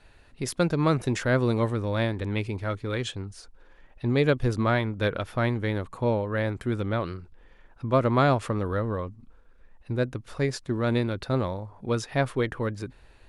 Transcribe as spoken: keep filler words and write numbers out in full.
He spent a month in traveling over the land and making calculations, and made up his mind that a fine vein of coal ran through the mountain, about a mile from the railroad, and that the place to run in a tunnel was halfway towards it.